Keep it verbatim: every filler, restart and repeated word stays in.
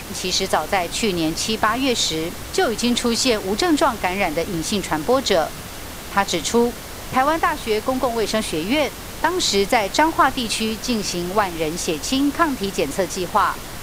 其实早在去年七八月时，就已经出现无症状感染的隐性传播者。他指出，台湾大学公共卫生学院当时在彰化地区进行万人血清抗体检测计划。